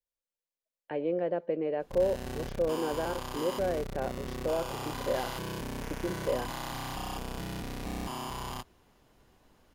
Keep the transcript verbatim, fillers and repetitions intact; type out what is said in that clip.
Haien garapenerako oso ona da lurra eta hostoak zikintzea.